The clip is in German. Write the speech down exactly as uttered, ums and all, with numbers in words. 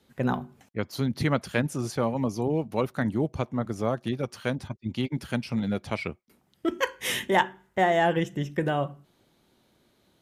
Genau. Ja, zu dem Thema Trends ist es ja auch immer so, Wolfgang Job hat mal gesagt, jeder Trend hat den Gegentrend schon in der Tasche. Ja, ja, ja, richtig, genau.